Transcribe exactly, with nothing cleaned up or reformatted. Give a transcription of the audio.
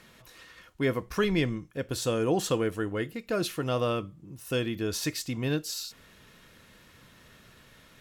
We have a premium episode also every week. It goes for another thirty to sixty minutes.